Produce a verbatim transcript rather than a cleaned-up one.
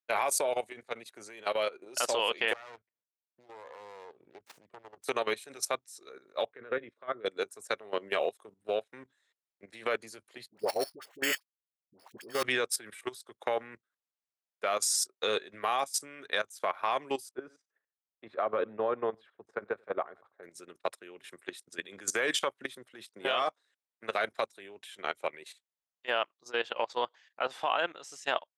Ja, hast du auch auf jeden Fall nicht gesehen, aber ist Ach so, auch okay. egal für, äh, jetzt die Konversation. Aber ich finde, das hat äh, auch generell die Frage in letzter Zeit noch mal mir aufgeworfen, inwieweit diese Pflicht überhaupt besteht. Ich bin immer wieder zu dem Schluss gekommen, dass äh, in Maßen er zwar harmlos ist, ich aber in neunundneunzig Prozent der Fälle einfach keinen Sinn in patriotischen Pflichten sehe. In gesellschaftlichen Pflichten Ja. ja, in rein patriotischen einfach nicht. Ja, sehe ich auch so. Also vor allem ist es ja